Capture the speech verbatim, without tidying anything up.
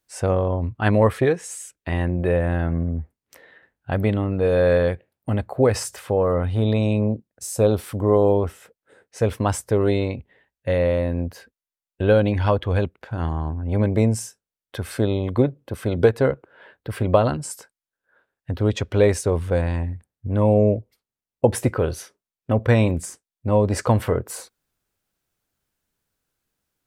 So I'm Orpheus, and um, I've been on the on a quest for healing, self-growth, self-mastery, and learning how to help uh, human beings to feel good, to feel better, to feel balanced, and to reach a place of uh, no obstacles, no pains, no discomforts.